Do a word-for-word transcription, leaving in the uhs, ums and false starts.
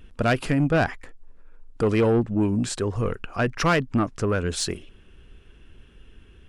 But I came back, though the old wound still hurt. I tried not to let her see.